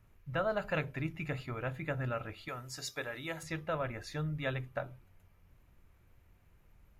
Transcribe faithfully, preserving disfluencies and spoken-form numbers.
Dadas las características geográficas de la región se esperaría cierta variación dialectal.